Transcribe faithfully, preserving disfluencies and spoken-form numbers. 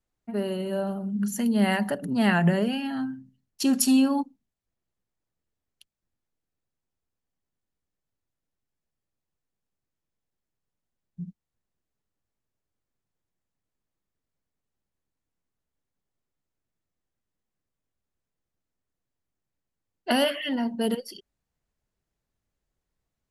về ờ, xây nhà, cất nhà ở đấy, uh, chill chill. Ê, hay là về đấy chị